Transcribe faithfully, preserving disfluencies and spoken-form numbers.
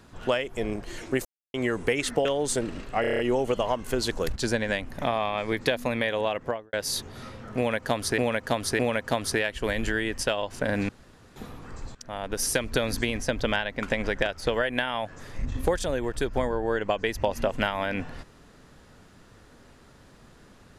play and refining your baseballs, and are you over the hump physically? Just anything. Uh, we've definitely made a lot of progress when it comes to when it comes to when it comes to the actual injury itself and uh, the symptoms being symptomatic and things like that. So right now, fortunately, we're to the point where we're worried about baseball stuff now, and